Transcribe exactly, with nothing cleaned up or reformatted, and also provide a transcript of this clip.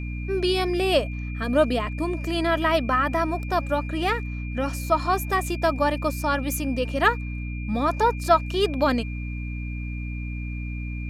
बिएमले हाम्रो भ्याकुम क्लिनरलाई बाधामुक्त प्रक्रिया र सहजतासित गरेको सर्भिसिङ देखेर म त चकित बनेँ।